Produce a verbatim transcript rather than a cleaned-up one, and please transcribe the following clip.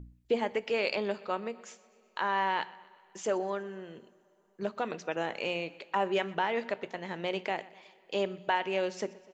Fíjate que en los cómics, ah, según los cómics, ¿verdad? Eh, habían varios Capitanes América en varios sectores